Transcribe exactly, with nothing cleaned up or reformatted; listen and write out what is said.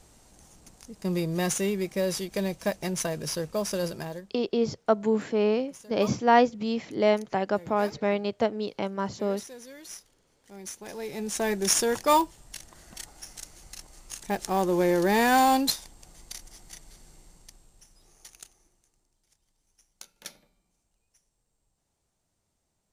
It can be messy because you're going to cut inside the circle, so it doesn't matter. It is a buffet. There is sliced beef, lamb, tiger prawns, marinated meat, and mussels. Scissors. Going slightly inside the circle. Cut all the way around.